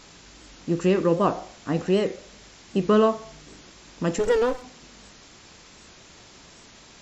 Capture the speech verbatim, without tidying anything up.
You create robot, I create people lor, my children lor.